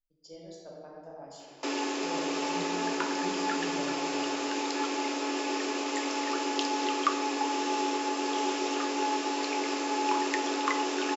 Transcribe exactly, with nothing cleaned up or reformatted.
Mitgeres de planta baixa.